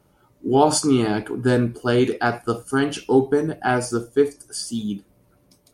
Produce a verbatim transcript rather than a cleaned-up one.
Wozniak then played at the French Open as the fifth seed.